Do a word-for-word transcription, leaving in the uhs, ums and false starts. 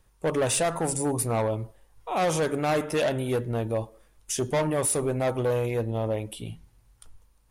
Podlasiaków dwóch znałem, a że Gnajty ani jednego — przypomniał sobie nagle Jednoręki.